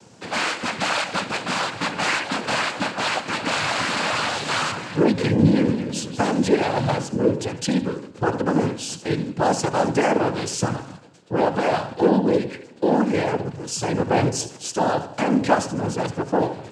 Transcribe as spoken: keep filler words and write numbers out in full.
Mas muito tímido, quando mais impossible dare the sun. Robert Ulrich, all year with the same events, staff and customers as before.